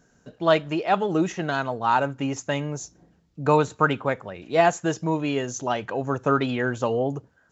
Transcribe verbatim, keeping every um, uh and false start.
like the evolution on a lot of these things goes pretty quickly. Yes, this movie is like over thirty years old,